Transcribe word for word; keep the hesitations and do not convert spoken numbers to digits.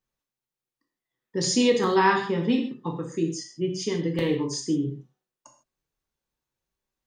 Der siet in laachje ryp op 'e fyts dy't tsjin de gevel stie.